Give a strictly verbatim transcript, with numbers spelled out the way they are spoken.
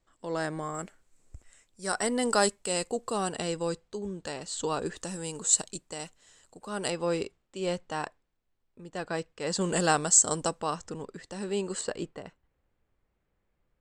olemaan. Ja ennen kaikkea kukaan ei voi tuntea sua yhtä hyvin kuin sä itse. Kukaan ei voi tietää, mitä kaikkea sun elämässä on tapahtunut yhtä hyvin kuin sä itse.